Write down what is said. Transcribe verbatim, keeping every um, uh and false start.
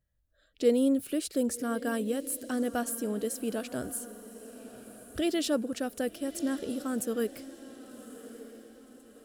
Jenin-Flüchtlingslager jetzt eine Bastion des Widerstands. Britischer Botschafter kehrt nach Iran zurück.